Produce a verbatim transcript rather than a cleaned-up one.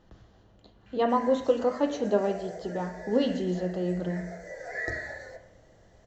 я могу сколько хочу доводить тебя выйди из этой игры